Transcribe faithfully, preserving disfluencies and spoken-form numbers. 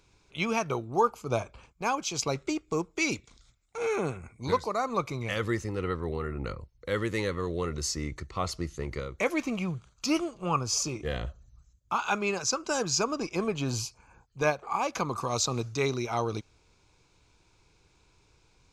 You had to work for that. Now it's just like beep, boop, beep. Mm, look what I'm looking at. Everything that I've ever wanted to know. Everything I've ever wanted to see, could possibly think of. Everything you didn't want to see. Yeah. I, I mean, sometimes some of the images that I come across on a daily, hourly